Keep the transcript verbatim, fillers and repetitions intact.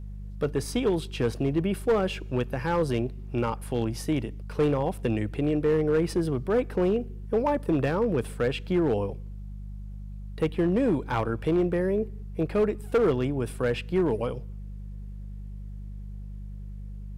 But the seals just need to be flush with the housing, not fully seated. Clean off the new pinion bearing races with brake clean and wipe them down with fresh gear oil. Take your new outer pinion bearing and coat it thoroughly with fresh gear oil.